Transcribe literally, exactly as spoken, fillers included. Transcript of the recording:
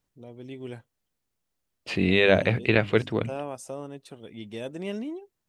la película. Sí, era, e- era Y fuerte igual. estaba basado en hechos re- ¿Y qué edad tenía el niño?